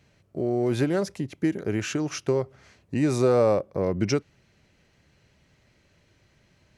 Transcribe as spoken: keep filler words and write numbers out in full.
Зеленский теперь решил, что из-за бюджета